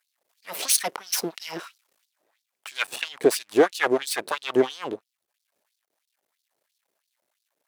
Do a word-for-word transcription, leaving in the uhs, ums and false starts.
Un fils répond à son père. Tu affirmes que c'est Dieu qui a voulu cet ordre du monde?